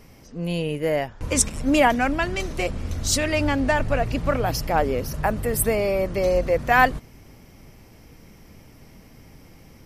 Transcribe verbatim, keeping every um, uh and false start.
Ni idea. Es que, mira, normalmente suelen andar por aquí por las calles, antes de, de, de tal...